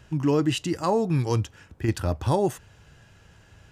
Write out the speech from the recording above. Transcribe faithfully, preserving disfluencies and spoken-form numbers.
ungläubig die Augen, und Petra Pauw